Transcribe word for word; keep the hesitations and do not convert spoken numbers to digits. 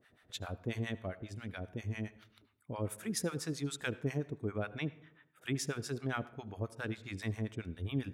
जाते हैं, पार्टीज़ में गाते हैं और फ्री सर्विसेज यूज़ करते हैं तो कोई बात नहीं। फ्री सर्विसेज में आपको बहुत सारी चीज़ें हैं जो नहीं मिलती